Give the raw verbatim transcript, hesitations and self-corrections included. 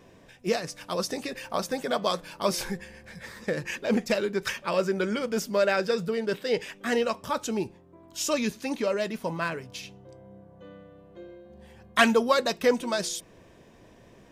Yes, I was thinking, I was thinking about, I was, let me tell you this, I was in the loo this morning, I was just doing the thing, and it occurred to me, so you think you're ready for marriage? And the word that came to my